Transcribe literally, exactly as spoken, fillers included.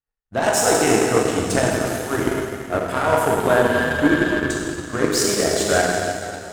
That's like getting C O Q ten for free, a powerful blend of glutamate, grapeseed extract,